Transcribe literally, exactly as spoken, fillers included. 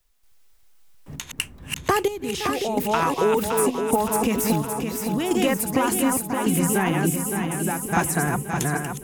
Tade dey show off our old pot kettle wey get classic design, pattern.